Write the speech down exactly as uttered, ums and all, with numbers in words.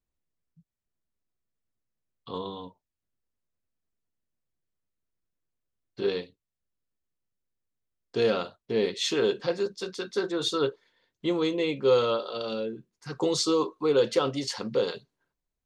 哦，对。对啊，对，是，他这这这这就是因为那个呃，他公司为了降低成本，